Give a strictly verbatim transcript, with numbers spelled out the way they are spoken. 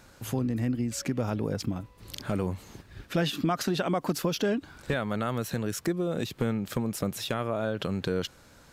Von den Henry Skibbe. Hallo erstmal. Hallo. Vielleicht magst du dich einmal kurz vorstellen? Ja, mein Name ist Henry Skibbe, ich bin fünfundzwanzig Jahre alt und der